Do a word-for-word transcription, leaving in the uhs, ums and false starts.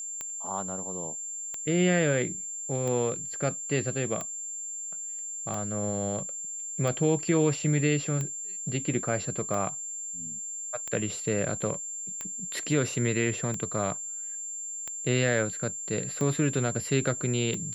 ああ、なるほど。エーアイ を使って、例えば、あのー今、東京をシミュレーションできる会社とかうん。あったりして、あと、月をシミュレーションとか、エーアイ を使って、そうするとなんか正確に